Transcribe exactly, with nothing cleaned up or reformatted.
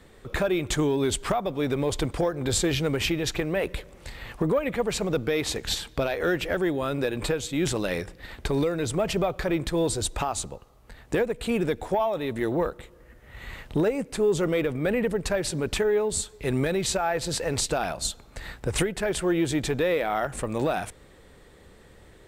A cutting tool is probably the most important decision a machinist can make. We're going to cover some of the basics, but I urge everyone that intends to use a lathe to learn as much about cutting tools as possible. They're the key to the quality of your work. Lathe tools are made of many different types of materials in many sizes and styles. The three types we're using today are, from the left,